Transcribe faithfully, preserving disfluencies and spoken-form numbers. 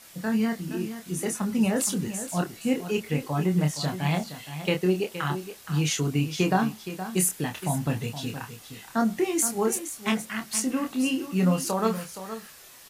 कहा यार ये is there something else to this. और फिर एक रिकॉर्डेड मैसेज आता है, कहते हुए कि आप ये शो देखिएगा, इस प्लेटफॉर्म पर देखिएगा। Now this was an absolutely you know sort of